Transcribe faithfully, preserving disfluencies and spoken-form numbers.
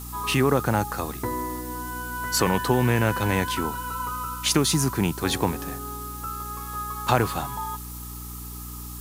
清らかな香り、その透明な輝きをひとしずくに閉じ込めて、パルファン。